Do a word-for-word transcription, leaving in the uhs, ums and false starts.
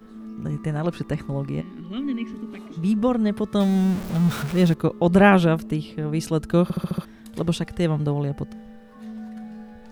tie najlepšie technológie. Hlavne nech sa to tak... Výborne potom, vieš, ako odráža v tých výsledkoch, lebo však tie vám dovolia potom